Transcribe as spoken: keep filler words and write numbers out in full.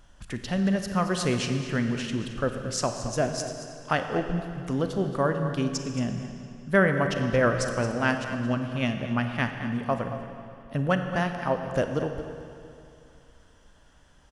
After ten minutes' conversation, during which she was perfectly self-possessed, I opened the little garden gates again, very much embarrassed by the latch on one hand and my hat on the other, and went back out that little